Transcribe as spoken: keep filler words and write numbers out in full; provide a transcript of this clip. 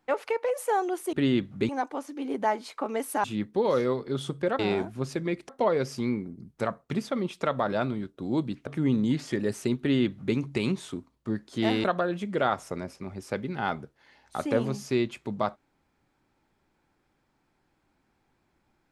Eu fiquei pensando, assim, Sempre bem na possibilidade de começar. de, pô, eu, eu super apoio. Ah, Você meio que apoia, assim, tra- principalmente trabalhar no YouTube, tá? Que o início ele é sempre bem tenso, porque é aham, trabalho de graça, né? Você não recebe nada. Até sim. você, tipo, bater